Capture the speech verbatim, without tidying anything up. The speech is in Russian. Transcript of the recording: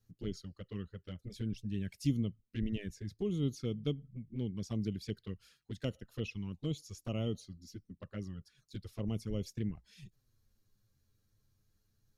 маркетплейсы, у которых это на сегодняшний день активно применяется и используется. Да, ну, на самом деле все, кто хоть как-то к фэшну относится, стараются действительно показывать все это в формате лайвстрима.